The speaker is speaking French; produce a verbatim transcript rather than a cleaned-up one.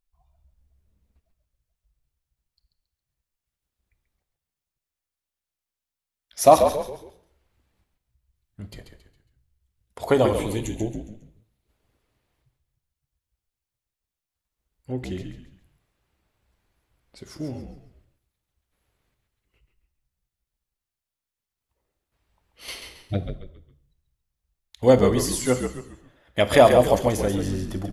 Ça? Ok. Pourquoi il a refusé du coup? Ok. C'est fou, hein. Ouais, bah oui, c'est sûr. Mais après, avant, franchement, il, il était beaucoup